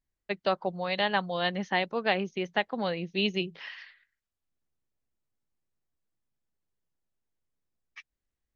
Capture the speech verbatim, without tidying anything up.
respecto a cómo era la moda en esa época y sí está como difícil.